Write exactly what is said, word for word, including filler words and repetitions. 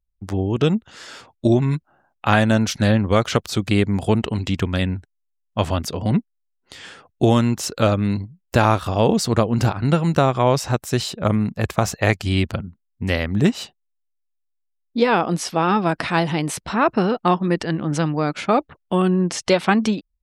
wurden, um einen schnellen Workshop zu geben rund um die Domain of one's own. Und ähm, daraus oder unter anderem daraus hat sich ähm, etwas ergeben, nämlich? Ja, und zwar war Karl-Heinz Pape auch mit in unserem Workshop und der fand die